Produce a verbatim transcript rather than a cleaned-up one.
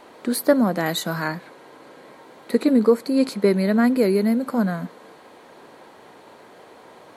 دوست مادر شوهر، تو که میگفتی یکی بمیره من گریه نمی کنم.